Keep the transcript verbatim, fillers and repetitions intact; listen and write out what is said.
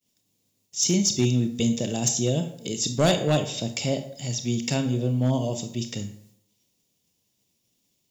Since being repainted last year, its bright white facade has become even more of a beacon.